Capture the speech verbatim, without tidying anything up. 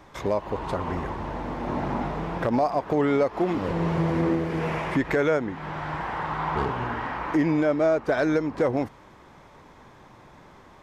أخلاقه التربية. كما أقول لكم في كلامي إنما تعلمته